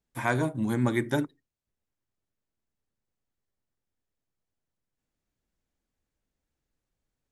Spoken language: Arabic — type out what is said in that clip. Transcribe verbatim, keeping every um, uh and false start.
في حاجة مهمة جدا.